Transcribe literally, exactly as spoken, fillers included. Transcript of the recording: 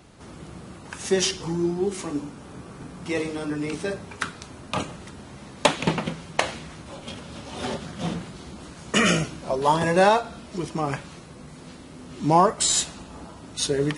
fish gruel from getting underneath it. I'll line it up with my marks so everything